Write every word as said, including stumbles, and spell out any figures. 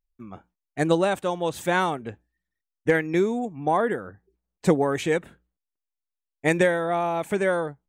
and the left almost found their new martyr to worship, and their uh, for their